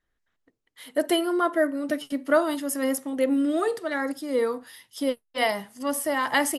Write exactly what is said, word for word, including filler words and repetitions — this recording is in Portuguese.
Eu tenho uma pergunta que provavelmente você vai responder muito melhor do que eu, que é, você, a- assim,